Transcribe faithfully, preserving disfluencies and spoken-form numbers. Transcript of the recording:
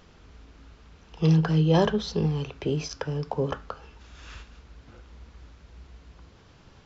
многоярусная альпийская горка